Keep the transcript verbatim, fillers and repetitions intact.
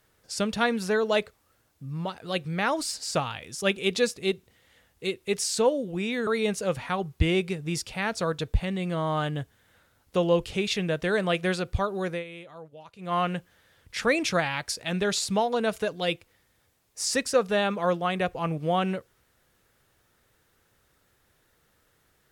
Sometimes they're like, like mouse size. Like it just, it, it, it's so weird of how big these cats are depending on the location that they're in. Like there's a part where they are walking on train tracks and they're small enough that like six of them are lined up on one